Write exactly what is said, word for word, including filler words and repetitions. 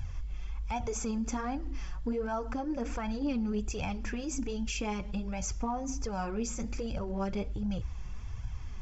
At the same time, we welcome the funny and witty entries being shared in response to our recently awarded email.